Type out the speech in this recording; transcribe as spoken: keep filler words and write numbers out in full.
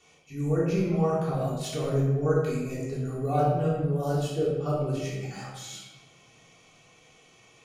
Georgy Markov started working at the Narodna Mazda publishing house.